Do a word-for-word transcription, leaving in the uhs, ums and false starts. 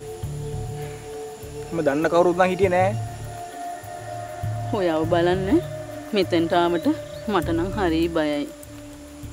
මම දන්න කවුරුත් නම් හිටියේ නෑ. ඔයව බලන්න මෙතෙන්ට ආවට මට නම් හරි බයයි.